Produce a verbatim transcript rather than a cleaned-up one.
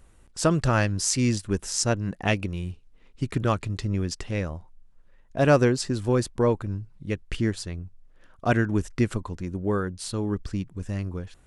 Sometimes, seized with sudden agony, he could not continue his tale. At others, his voice broken, yet piercing, uttered with difficulty the words so replete with anguish.